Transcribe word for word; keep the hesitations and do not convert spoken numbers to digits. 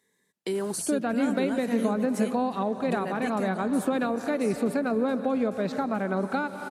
Zuetatik behin betiko aldentzeko aukera paregabea galdu zuen aurkari zuzena duen Pollo Peskamarren aurka